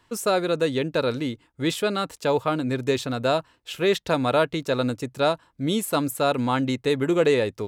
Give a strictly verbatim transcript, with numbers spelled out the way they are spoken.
ಎರಡು ಸಾವಿರದ ಎಂಟರಲ್ಲಿ, ವಿಶ್ವನಾಥ್ ಚೌಹಾಣ್ ನಿರ್ದೇಶನದ ಶ್ರೇಷ್ಠ ಮರಾಠಿ ಚಲನಚಿತ್ರ ಮೀ ಸಂಸಾರ್ ಮಾಂಡೀತೆ ಬಿಡುಗಡೆಯಾಯ್ತು.